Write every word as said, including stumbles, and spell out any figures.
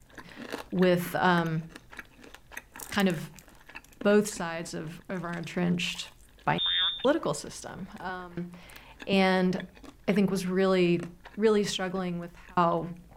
with um, kind of both sides of, of our entrenched political system. Um, and I think was really, really struggling with how